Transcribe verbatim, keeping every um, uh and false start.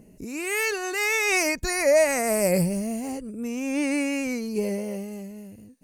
He lifted me, yeah.